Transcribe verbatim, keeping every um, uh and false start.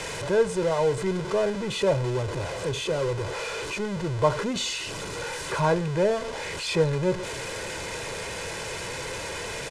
tezra'u fil kalbi şehvete eşşehvete. Çünkü bakış kalbe şehvet